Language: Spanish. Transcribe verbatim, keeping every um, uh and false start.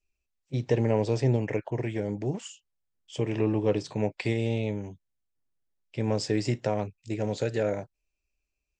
y terminamos haciendo un recorrido en bus sobre los lugares como que, que más se visitaban. Digamos allá,